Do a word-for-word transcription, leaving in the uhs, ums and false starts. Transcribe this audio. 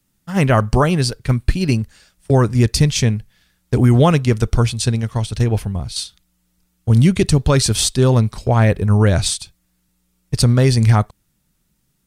mind, our brain is competing for the attention that we want to give the person sitting across the table from us. When you get to a place of still and quiet and rest, it's amazing how